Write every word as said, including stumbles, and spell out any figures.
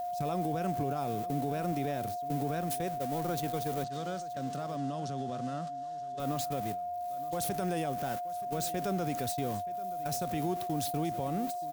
Serà un govern plural, un govern divers, un govern fet de molts regidors i regidores que entràvem nous a governar la nostra vida. Ho has fet amb lleialtat, ho has fet amb dedicació, has sapigut construir ponts